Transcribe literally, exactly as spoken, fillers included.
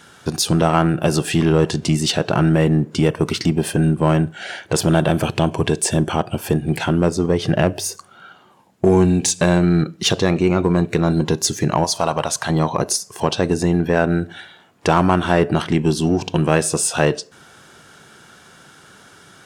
Situation daran, also viele Leute, die sich halt anmelden, die halt wirklich Liebe finden wollen, dass man halt einfach da einen potenziellen Partner finden kann bei so welchen Apps. Und ähm, ich hatte ja ein Gegenargument genannt mit der zu vielen Auswahl, aber das kann ja auch als Vorteil gesehen werden, da man halt nach Liebe sucht und weiß, dass halt